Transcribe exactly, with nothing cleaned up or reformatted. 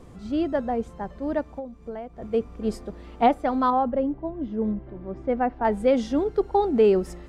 medida da estatura completa de Cristo. Essa é uma obra em conjunto, você vai fazer junto com Deus.